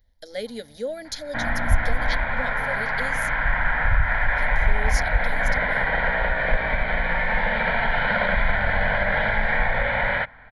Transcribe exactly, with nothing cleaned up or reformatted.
A lady of your intelligence must gauge what for it is. He paused and gazed at me.